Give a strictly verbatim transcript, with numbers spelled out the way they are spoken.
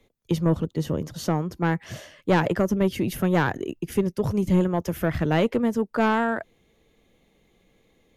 is mogelijk dus wel interessant. Maar ja, ik had een beetje zoiets van, ja, ik vind het toch niet helemaal te vergelijken met elkaar.